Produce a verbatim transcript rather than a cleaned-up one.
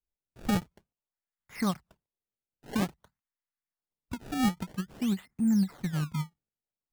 Именно сегодня.